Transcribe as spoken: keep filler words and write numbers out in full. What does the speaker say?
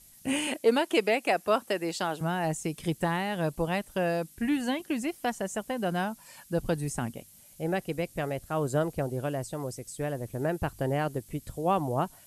Emma Québec apporte des changements à ses critères pour être plus inclusif face à certains donneurs de produits sanguins. Emma Québec permettra aux hommes qui ont des relations homosexuelles avec le même partenaire depuis trois mois